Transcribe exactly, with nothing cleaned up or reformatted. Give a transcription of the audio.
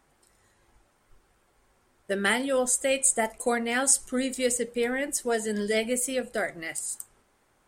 The manual states that Cornell's previous appearance was in "Legacy of Darkness".